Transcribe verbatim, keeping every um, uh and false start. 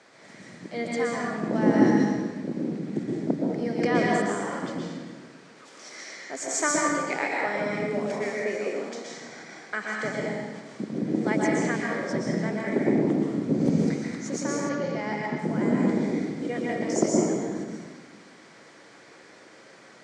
in a town where a young girl is died. That's the sound you get when you walk through a field after lighting candles in November. It's the sound that you get when you don't notice it.